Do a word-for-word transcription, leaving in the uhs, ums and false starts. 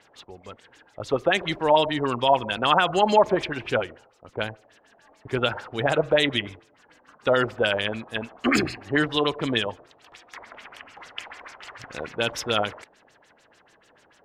school. But uh, so thank you for all of you who are involved in that. Now I have one more picture to show you, okay? Because I, we had a baby Thursday, and, and here's little Camille. Uh, that's uh,